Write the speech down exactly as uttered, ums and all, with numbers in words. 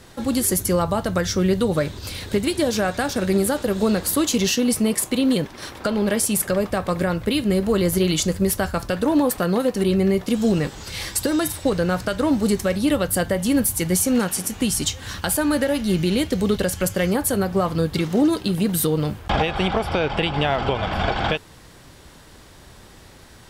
будет со стилобата Большой Ледовой. Предвидя ажиотаж, организаторы гонок в Сочи решились на эксперимент. В канун российского этапа Гран-при в наиболее зрелищных местах автодрома установят временные трибуны. Стоимость входа на автодром будет варьироваться от одиннадцати до семнадцати тысяч, а самые дорогие билеты будут распространяться на главную трибуну и ви ай пи-зону. Это не просто три дня гонок, это пять